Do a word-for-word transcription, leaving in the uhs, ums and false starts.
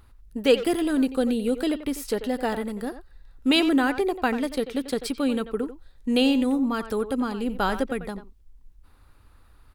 దగ్గరలోని కొన్ని యూకలిప్టస్ చెట్ల కారణంగా మేము నాటిన పండ్ల చెట్లు చచ్చిపోయినప్పుడు నేను, మా తోటమాలి బాధపడ్డాం.